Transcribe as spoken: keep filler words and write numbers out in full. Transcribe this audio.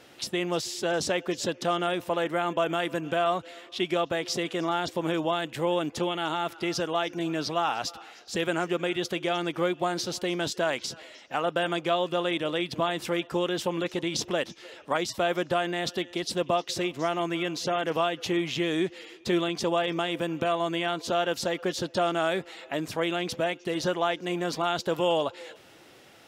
Then was uh, Sacred Satono, followed round by Maven Bell. She got back second last from her wide draw, and two and a half Desert Lightning is last. seven hundred metres to go in the Group one Sistema Stakes. Alabama Gold the leader, leads by three quarters from Lickety Split. Race favourite Dynastic gets the box seat run on the inside of I Choose You. Two lengths away Maven Bell on the outside of Sacred Satono, and three lengths back Desert Lightning is last of all.